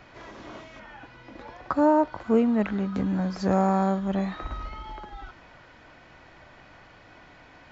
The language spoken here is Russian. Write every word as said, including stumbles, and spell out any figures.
как вымерли динозавры